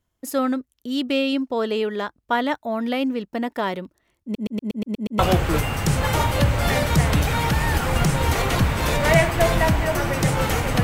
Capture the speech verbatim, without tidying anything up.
ആമസോണും ഈബേയും പോലെയുള്ള പല ഓൺലൈൻ വിൽപ്പനക്കാരും